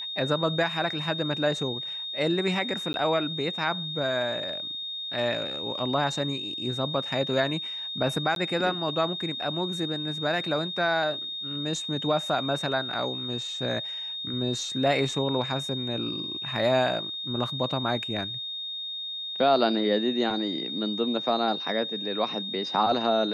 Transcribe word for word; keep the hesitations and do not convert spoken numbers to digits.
ظبط بيها حالك لحد ما تلاقي شغل. اللي بيهاجر في الاول بيتعب، آه، آه، والله عشان ي- يظبط حياته يعني. بس بعد كده الموضوع ممكن يبقى مجزي بالنسبة لك لو انت مش متوفق مثلا، او مش مش لاقي شغل وحاسس ان الحياة ملخبطة معاك يعني. فعلا هي دي, دي يعني من ضمن فعلا الحاجات اللي الواحد بيسعى لها